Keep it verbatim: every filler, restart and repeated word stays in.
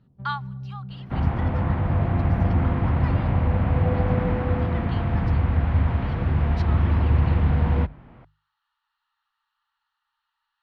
ఆ ఉద్యోగి